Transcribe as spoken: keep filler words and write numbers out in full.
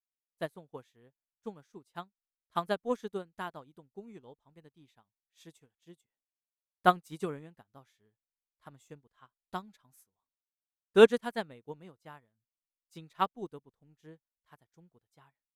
在送货时中了数枪，躺在波士顿大道一栋公寓楼旁边的地上失去了知觉。当急救人员赶到时，他们宣布他当场死亡。得知他在美国没有家人，警察不得不通知他在中国的家人。